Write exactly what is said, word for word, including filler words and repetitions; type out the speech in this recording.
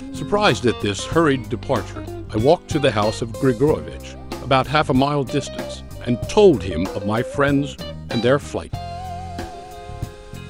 Surprised at this hurried departure, I walked to the house of Grigorovich, about half a mile distance, and told him of my friends and their flight.